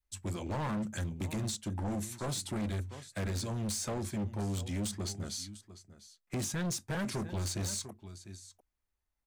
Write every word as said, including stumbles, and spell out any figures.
with alarm and begins to grow frustrated at his own self-imposed uselessness. He sends Patroclus his